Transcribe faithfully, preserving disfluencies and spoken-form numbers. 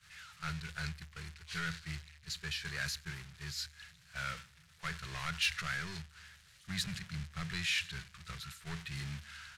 under antiplatelet therapy, especially aspirin. There's uh, quite a large trial recently been published, uh, two thousand fourteen,